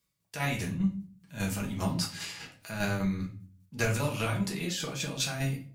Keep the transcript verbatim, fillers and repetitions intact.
tijden uh, van iemand... Um, er wel ruimte is, zoals je al zei...